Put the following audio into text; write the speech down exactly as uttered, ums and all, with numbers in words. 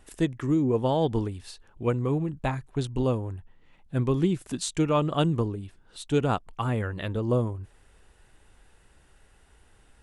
that grew of all beliefs, one moment back was blown, and belief that stood on unbelief stood up iron and alone.